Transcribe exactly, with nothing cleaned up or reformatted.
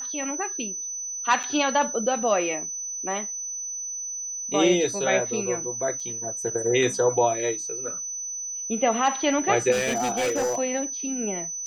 rafting eu nunca fiz. Rafting é o da, da boia, né? Boia, isso, tipo, é, do, do, do barquinho. Esse é o boia, é isso mesmo. Então, rafting eu nunca Mas fiz. É, Esse dia que eu fui não tinha.